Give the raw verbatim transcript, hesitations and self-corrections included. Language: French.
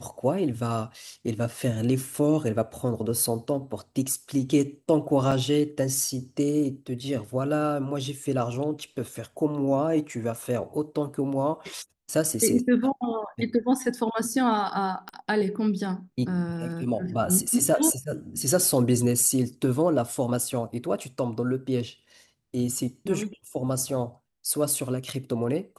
Pourquoi il va, il va faire l'effort, il va prendre de son temps pour t'expliquer, t'encourager, t'inciter, et te dire, voilà, moi j'ai fait l'argent, tu peux faire comme moi et tu vas faire autant que moi. Ça, c'est, Et c'est, ils te vendent, ils te vendent cette formation à, à, allez, combien? Euh, exactement. Bah, c'est c'est ça, c'est ça, c'est ça son business. S'il te vend la formation et toi, tu tombes dans le piège. Et c'est bah toujours oui. une formation, soit sur la crypto-monnaie,